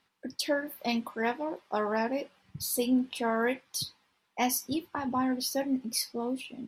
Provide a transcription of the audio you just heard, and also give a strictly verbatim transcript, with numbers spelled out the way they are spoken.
Turf and gravel eroded, seemed jarred, as if by a sudden explosion.